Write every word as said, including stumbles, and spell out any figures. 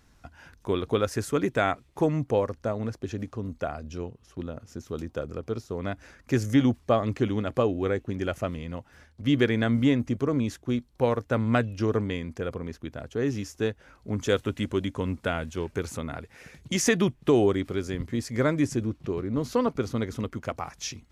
col, con la sessualità comporta una specie di contagio sulla sessualità della persona, che sviluppa anche lui una paura e quindi la fa meno. Vivere in ambienti promiscui porta maggiormente alla promiscuità, cioè esiste un certo tipo di contagio personale. I seduttori, per esempio, i grandi seduttori, non sono persone che sono più capaci,